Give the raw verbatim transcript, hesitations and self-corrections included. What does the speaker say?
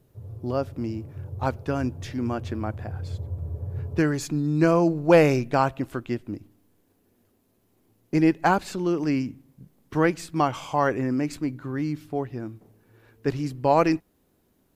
love me. I've done too much in my past. There is no way God can forgive me. And it absolutely breaks my heart and it makes me grieve for him that he's bought into